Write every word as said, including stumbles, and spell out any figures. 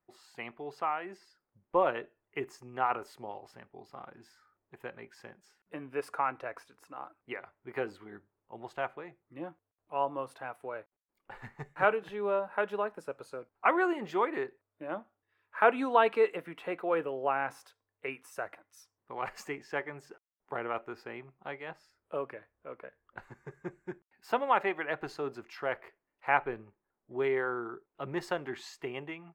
sample size, but it's not a small sample size, if that makes sense. In this context, it's not. Yeah, because we're almost halfway. Yeah, almost halfway. How did you uh, how'd you like this episode? I really enjoyed it. Yeah? How do you like it if you take away the last eight seconds? The last eight seconds, right about the same, I guess. Okay, okay. Some of my favorite episodes of Trek happen where a misunderstanding